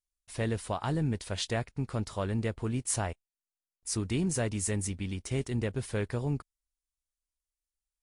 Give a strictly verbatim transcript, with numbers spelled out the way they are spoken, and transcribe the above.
Fälle vor allem mit verstärkten Kontrollen der Polizei. Zudem sei die Sensibilität in der Bevölkerung